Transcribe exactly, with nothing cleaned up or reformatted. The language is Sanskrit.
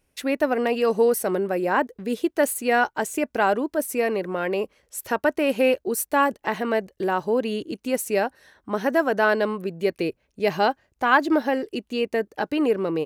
श्वेतवर्णयोः समन्वयाद् विहितस्य अस्य प्रारूपस्य निर्माणे स्थपतेः उस्ताद् अहमद् लाहोरी इत्यस्य महदवदानं विद्यते, यः ताज्महल् इत्येतत् अपि निर्ममे।